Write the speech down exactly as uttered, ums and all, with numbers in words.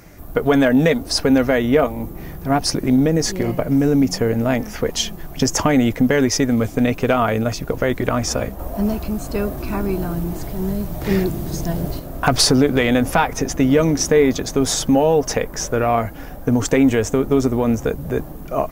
But when they're nymphs, when they're very young, they're absolutely minuscule, yes. about a millimetre in length, which, which is tiny. You can barely see them with the naked eye unless you've got very good eyesight. And they can still carry lines, can they, in the nymph stage? Absolutely, and in fact it's the young stage, it's those small ticks that are the most dangerous. Those are the ones that, that